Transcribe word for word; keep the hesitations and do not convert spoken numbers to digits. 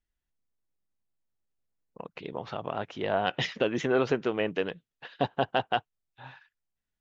Ok, vamos a aquí a... Estás diciéndolos en tu mente, ¿no?